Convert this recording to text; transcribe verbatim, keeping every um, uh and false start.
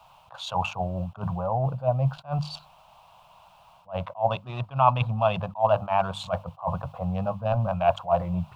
social goodwill, if that makes sense. Like, all they, if they're not making money, then all that matters is like the public opinion of them, and that's why they need